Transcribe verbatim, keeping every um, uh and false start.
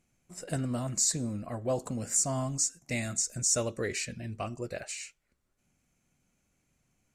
And the monsoon are welcome with songs, dance and celebration in Bangladesh.